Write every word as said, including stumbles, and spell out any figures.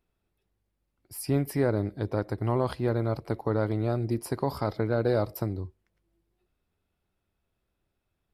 Zientziaren eta teknologiaren arteko eragina handitzeko jarrera ere hartzen du.